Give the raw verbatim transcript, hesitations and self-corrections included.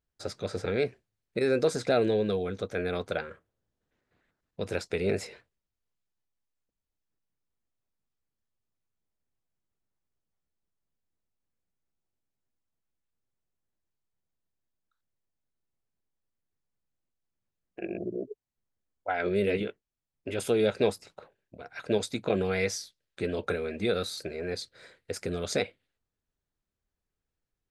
esas cosas a mí. Y desde entonces, claro, no, no he vuelto a tener otra, otra experiencia. Mm, Bueno, mira, yo, yo soy agnóstico. Bueno, agnóstico no es que no creo en Dios, ni en eso, es que no lo sé.